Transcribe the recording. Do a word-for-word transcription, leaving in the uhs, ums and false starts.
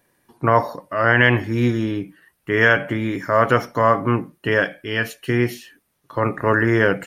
Noch einen Hiwi, der die Hausaufgaben der Erstis kontrolliert.